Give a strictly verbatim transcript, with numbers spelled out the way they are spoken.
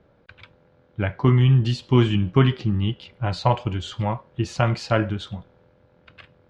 La commune dispose d'une polyclinique, un centre de soins et cinq salles de soins.